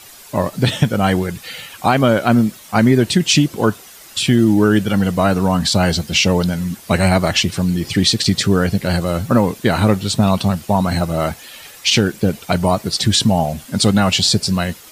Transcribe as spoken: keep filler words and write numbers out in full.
or than I would. I'm a I'm I'm either too cheap or too worried that I'm going to buy the wrong size at the show, and then like I have actually from the three sixty tour, I think I have a or no yeah how to dismantle atomic bomb. I have a shirt that I bought that's too small, and so now it just sits in my